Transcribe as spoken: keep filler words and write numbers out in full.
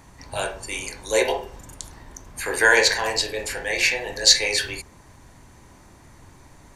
uh, the label for various kinds of information. In this case, we